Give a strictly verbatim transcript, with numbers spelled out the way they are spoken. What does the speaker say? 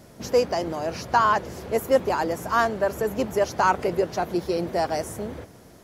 Steht ein neuer Staat, es wird ja alles anders, es gibt sehr starke wirtschaftliche Interessen.